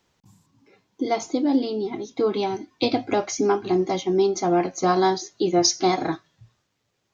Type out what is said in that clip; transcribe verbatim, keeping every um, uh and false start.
La seva línia editorial era pròxima a plantejaments abertzales i d'esquerra.